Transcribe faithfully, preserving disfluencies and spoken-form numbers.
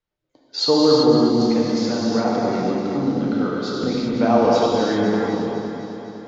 Solar balloons can descend rapidly when cooling occurs, making ballast very important.